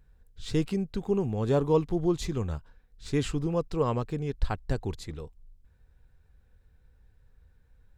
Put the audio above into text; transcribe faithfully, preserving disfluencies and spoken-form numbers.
সে কিন্তু কোনও মজার গল্প বলছিল না, সে শুধুমাত্র আমাকে নিয়ে ঠাট্টা করছিল।